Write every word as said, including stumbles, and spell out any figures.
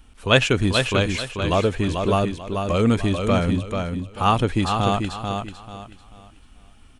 Flesh of his flesh, flesh, flesh blood of his blood, blood, bone of his bone, bone, heart of his heart, heart, heart, heart.